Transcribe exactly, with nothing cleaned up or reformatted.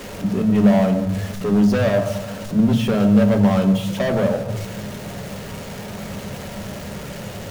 in the line, the reserve, militia, never mind, farewell.